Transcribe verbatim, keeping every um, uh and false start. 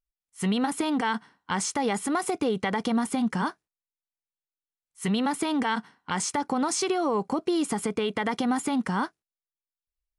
すみませんが、明日休ませていただけませんか？すみませんが、明日この資料をコピーさせていただけませんか？